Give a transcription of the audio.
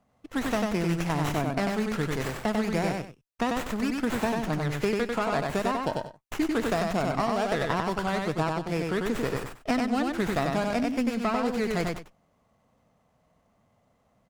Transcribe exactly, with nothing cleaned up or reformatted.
three percent daily cash on every purchase every day. That's three percent on your favorite products at Apple, two percent on all other Apple Card with Apple Pay purchases, and one percent on anything you buy with your Titanium.